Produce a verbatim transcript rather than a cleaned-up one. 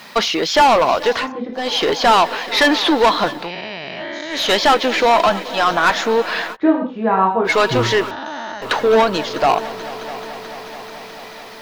学校了，就他其实跟学校申诉过很多，学校就说哦你要拿出证据啊，或者说就是拖，你知道。